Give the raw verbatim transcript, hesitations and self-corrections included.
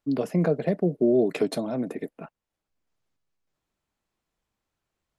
좀 더 생각을 해보고 결정을 하면 되겠다.